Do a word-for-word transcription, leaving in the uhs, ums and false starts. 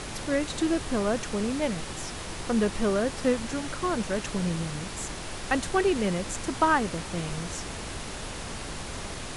Bridge to the Pillar twenty minutes, from the Pillar to Drumcondra twenty minutes, and twenty minutes to buy the things.